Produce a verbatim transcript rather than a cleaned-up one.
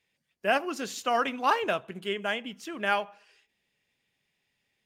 That was a starting lineup in game ninety-two. Now,